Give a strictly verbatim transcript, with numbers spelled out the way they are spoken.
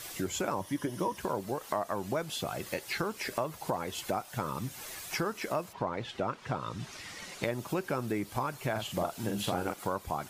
yourself, you can go to our, our, our website at church of christ dot com, church of christ dot com, and click on the podcast button and sign up for our podcast.